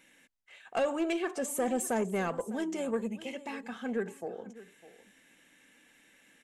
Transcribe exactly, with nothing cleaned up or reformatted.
Oh, we may have to set aside now, but one day we're going to get it back a hundredfold.